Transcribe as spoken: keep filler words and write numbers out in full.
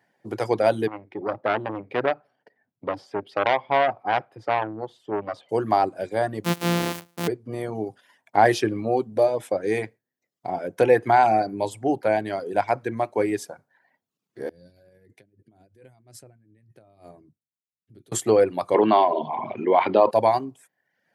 بتاخد أقل من ك وقت أقل من كده، بس بصراحة قعدت ساعة ونُص ومسحول مع الأغاني في ودني وعايش الmood بقى، فإيه، ع طلعت معايا مضبوطة يعني إلى حدٍ ما كويسة. آآ كانت مقاديرها مثلًا إن أنت بتسلق المكرونة لوحدها طبعًا.